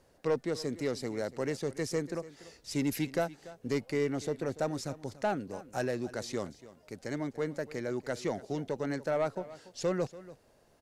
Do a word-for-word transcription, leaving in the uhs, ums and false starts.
propio sentido de seguridad. Por eso este centro significa de que nosotros estamos apostando a la educación, que tenemos en cuenta que la educación junto con el trabajo son los